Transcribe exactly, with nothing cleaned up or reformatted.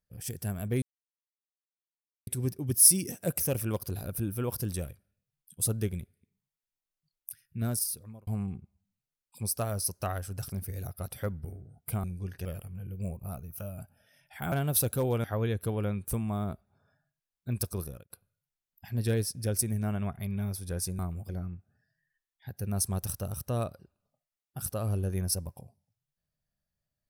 شئت ام ابيت، وبتسيء اكثر في الوقت في الوقت الجاي. وصدقني ناس عمرهم خمسة عشر ستة عشر وداخلين في علاقات حب وكان نقول كبيرة من الامور هذه، فحاول نفسك اولا، حاوليك اولا، ثم انتقد غيرك. احنا جالس جالسين هنا نوعي الناس وجالسين نعم وكلام حتى الناس ما تخطأ اخطاء اخطاءها الذين سبقوا.